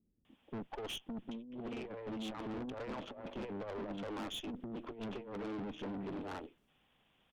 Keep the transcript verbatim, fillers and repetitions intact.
kosten die diciamo il terreno fertile per la formazione di quei terreni fenomenali.